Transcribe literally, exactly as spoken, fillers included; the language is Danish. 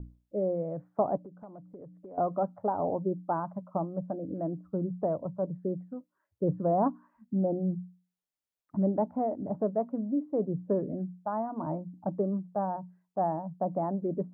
øh, for at det kommer til at ske. Jeg er jo godt klar over, at vi ikke bare kan komme med sådan en eller anden tryllestav, og så er det fikset, desværre. Men, men hvad, kan, altså, hvad kan vi sætte i søen, dig og mig, og dem, der, der, der gerne vil det